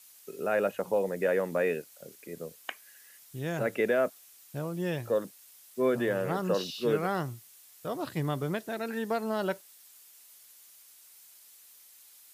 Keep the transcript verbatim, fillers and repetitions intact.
לילה שחור מגיע יום בהיר, אז כאילו, suck it up, hell yeah, כל good, yeah, it's all good. טוב אחי, מה באמת נראה לי דיברנו על